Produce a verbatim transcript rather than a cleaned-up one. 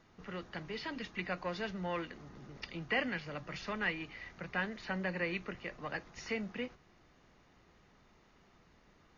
Però també s'han d'explicar coses molt internes de la persona i, per tant, s'han d'agrair perquè sempre